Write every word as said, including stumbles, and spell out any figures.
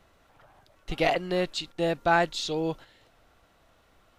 to get in the, the badge, so